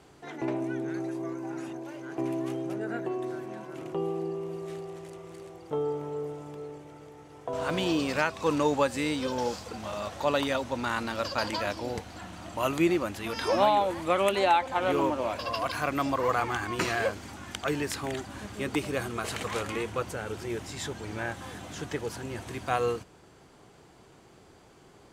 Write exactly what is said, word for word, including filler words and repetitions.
हामी रातको नौ बजे यो कलैया उपमहानगरपालिकाको भलुइनी भन्छ यो ठाउँमा गडवली अठार नम्बर वार्ड अठार नम्बर वडामा हामी यहाँ अहिले छौँ। यहाँ देखिरहनु भएको छ तपाईँहरूले बच्चाहरू चाहिँ यो चिसो भुइँमा सुतेको छन्। यहाँ त्रिपाल